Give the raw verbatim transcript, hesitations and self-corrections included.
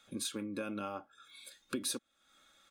in Swindon, uh, big